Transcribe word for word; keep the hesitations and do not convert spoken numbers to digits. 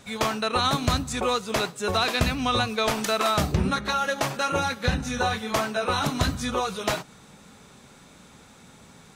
వండరా మంచి రోజులు వచ్చేదాకా నిమ్మలంగా ఉండరా ఉన్న కాడి ఉండరా గంజి దాగి వండరా మంచి రోజులు